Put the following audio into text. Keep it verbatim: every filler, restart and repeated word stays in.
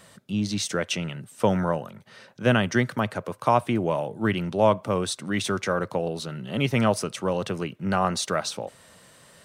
easy stretching, and foam rolling. Then I drink my cup of coffee while reading blog posts, research articles, and anything else that's relatively non-stressful.